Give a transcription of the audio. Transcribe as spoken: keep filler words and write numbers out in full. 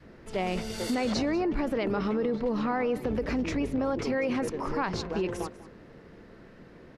Day. Nigerian President Muhammadu Buhari said the country's military has crushed the ex